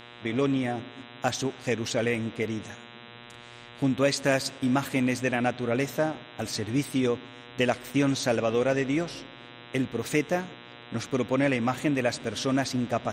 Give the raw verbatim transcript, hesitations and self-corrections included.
Babilonia a su Jerusalén querida. Junto a estas imágenes de la naturaleza, al servicio de la acción salvadora de Dios, el profeta nos propone la imagen de las personas incapacitadas